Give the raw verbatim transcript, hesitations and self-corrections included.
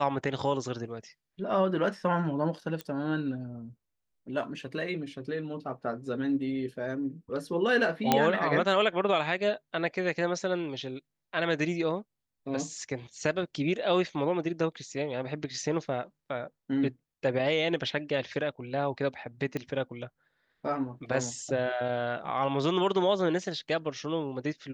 طعم تاني خالص غير دلوقتي. لا هو دلوقتي طبعا الموضوع مختلف تماما. آه، لا مش هتلاقي مش هتلاقي المتعة بتاعت زمان دي، فاهم؟ بس والله لا، في هو يعني عامة حاجات. اقول لك برضو على حاجة، انا كده كده مثلا مش ال... انا مدريدي اه. اه. بس كان سبب كبير قوي في موضوع مدريد ده هو كريستيانو، يعني انا بحب كريستيانو ف, ف... امم. بالتبعية يعني بشجع الفرقة كلها وكده، بحبيت الفرقة كلها. فاهمك فاهمك. بس آه على ما اظن برضو معظم الناس اللي شجعت برشلونة ومدريد في